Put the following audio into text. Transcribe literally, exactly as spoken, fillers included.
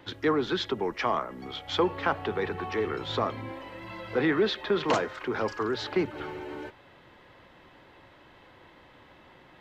His irresistible charms so captivated the jailer's son that he risked his life to help her escape.